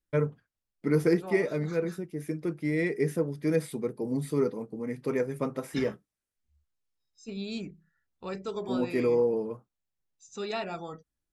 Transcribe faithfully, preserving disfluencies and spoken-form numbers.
Claro. Pero ¿sabéis qué? A mí me da risa que siento que esa cuestión es súper común, sobre todo como en historias de fantasía. Sí, o esto como Como que de lo... soy Aragorn.